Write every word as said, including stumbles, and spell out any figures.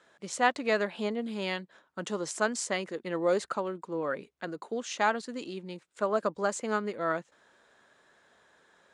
They sat together hand in hand until the sun sank in a rose-colored glory, and the cool shadows of the evening fell like a blessing on the earth.